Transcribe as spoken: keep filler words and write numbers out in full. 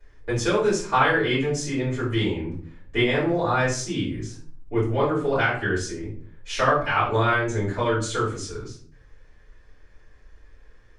Until this higher agency intervened, the animal eye sees, with wonderful accuracy, sharp outlines and colored surfaces.